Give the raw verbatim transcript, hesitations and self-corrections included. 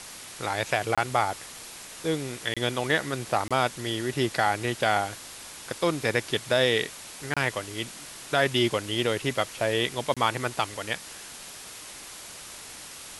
หลายแสนล้านบาทซึ่งไอ้เงินตรงเนี้ยมันสามารถมีวิธีการที่จะกระตุ้นเศรษฐกิจได้ง่ายกว่านี้ได้ดีกว่านี้โดยที่แบบใช้งบประมาณที่มันต่ำกว่าเนี้ย